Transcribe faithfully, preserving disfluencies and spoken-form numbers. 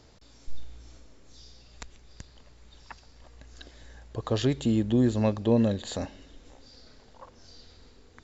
покажите еду из макдональдса